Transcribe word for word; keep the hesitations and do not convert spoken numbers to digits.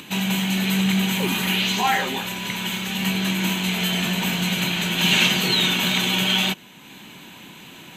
Fireworks.